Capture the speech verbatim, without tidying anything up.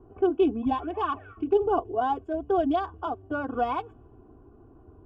คุกิมิยะนะคะที่ต้องบอกว่าเจ้าตัวเนี้ยออกตัวแรง